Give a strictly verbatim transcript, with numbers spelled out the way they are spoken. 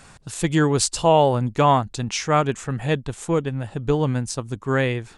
The figure was tall and gaunt and shrouded from head to foot in the habiliments of the grave.